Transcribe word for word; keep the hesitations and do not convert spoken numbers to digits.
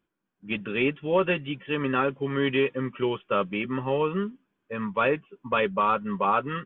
Gedreht wurde die Kriminalkomödie im Kloster Bebenhausen, im Wald bei Baden-Baden